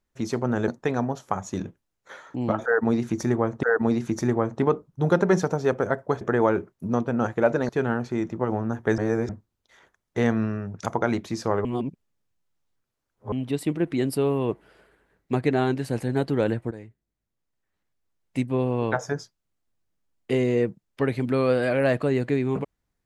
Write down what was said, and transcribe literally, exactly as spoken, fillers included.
difícil ponerle, tengamos fácil. Va a Mm, ser muy difícil igual, ser muy difícil igual. Tipo, nunca te pensaste así a, pe- a cuest- pero igual, no, te, no es que la tenés que gestionar así, tipo alguna especie de em, apocalipsis o algo. no, mm, yo siempre pienso más que nada en desastres naturales por ahí. ¿Qué Tipo, haces? eh, por ejemplo, agradezco a Dios que vivimos